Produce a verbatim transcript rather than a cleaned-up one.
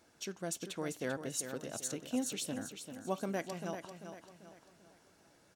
respiratory therapist for the Upstate Cancer Center. Welcome back to Help.